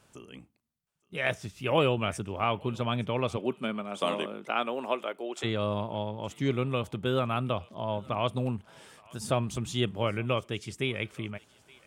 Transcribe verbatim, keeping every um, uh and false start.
ved ikke. Ja, jo jo, men altså, du har jo kun så mange dollars at rutte med, men altså, der er nogle hold, der er gode til at, at, at styre lønloftet bedre end andre, og der er også nogen, som, som siger, at lønloftet eksisterer ikke, fordi man